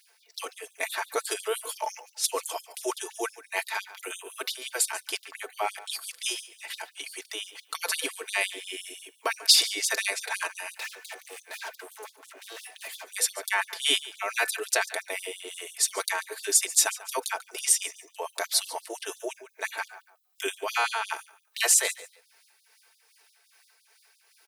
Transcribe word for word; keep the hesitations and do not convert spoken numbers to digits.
ส่วนหนึ่งนะครับก็คือเรื่องของโซนของผู้ถือหุ้นนะครับหรือที่ภาษาอังกฤษเรียกว่า equity นะครับ equity ก็จะอยู่ในบัญชีแสดงสถานะทางการเงินนะครับทุกคนนะครับในสมการที่เราน่าจะรู้จักกันในสมการก็คือสินทรัพย์เท่ากับหนี้สินบวกกับส่วนของผู้ถือหุ้นนะครับหรือว่า asset